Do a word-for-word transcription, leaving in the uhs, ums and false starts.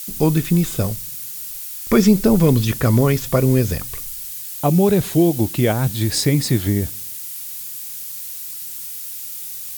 ou definição. Pois então vamos de Camões para um exemplo. Amor é fogo que arde sem se ver.